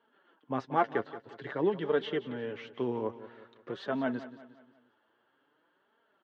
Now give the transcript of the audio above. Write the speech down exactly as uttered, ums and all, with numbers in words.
масс-маркет в трихологии врачебной, что профессиональный